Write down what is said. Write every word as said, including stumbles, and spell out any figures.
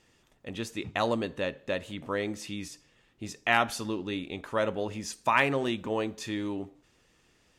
and just the element that that he brings. He's he's absolutely incredible. He's finally going to